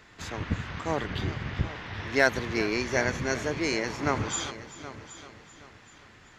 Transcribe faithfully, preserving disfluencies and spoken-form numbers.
Są korki. Wiatr wieje i zaraz nas zawieje znowuż.